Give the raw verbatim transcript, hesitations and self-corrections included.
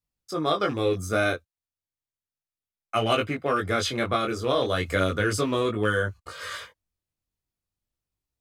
Some other modes that a lot of people are gushing about as well, like, uh, there's a mode where